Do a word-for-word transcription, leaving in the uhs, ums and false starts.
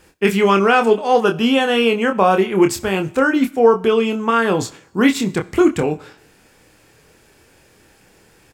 If you unraveled all the D N A in your body, it would span thirty-four billion miles, reaching to Pluto